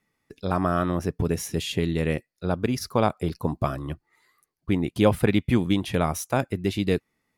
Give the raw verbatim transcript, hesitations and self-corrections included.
la mano se potesse scegliere la briscola e il compagno. Quindi chi offre di più vince l'asta e decide